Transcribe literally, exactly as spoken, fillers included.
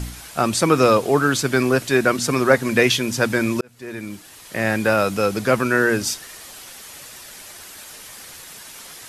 Um, some of the orders have been lifted. Um, some of the recommendations have been lifted, and and uh, the the governor is